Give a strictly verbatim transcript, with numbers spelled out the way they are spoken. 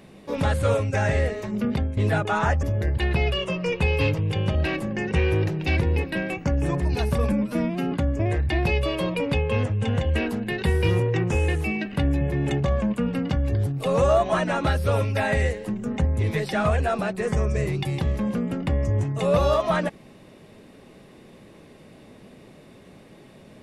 Umasonga in the bad. Oh, mwana masonga imeshaona mateso mengi. Oh, mwana